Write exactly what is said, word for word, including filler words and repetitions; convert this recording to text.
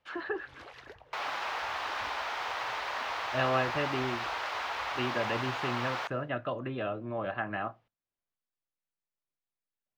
Eo ơi, thế đi đi đợt đấy đi sinh nhá, sướng nhờ, cậu đi ở ngồi ở hàng nào?